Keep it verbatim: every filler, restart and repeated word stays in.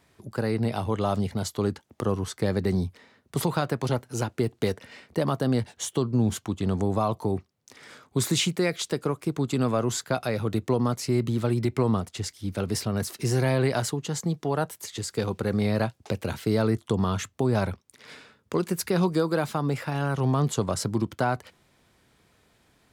Ukrajiny a hodlá v nich nastolit proruské vedení. Posloucháte pořad Za pět pět. Tématem je sto dnů s Putinovou válkou. Uslyšíte, jak čte kroky Putinova Ruska a jeho diplomacie bývalý diplomat, český velvyslanec v Izraeli a současný poradce českého premiéra Petra Fialy Tomáš Pojar. Politického geografa Michaela Romancova se budu ptát,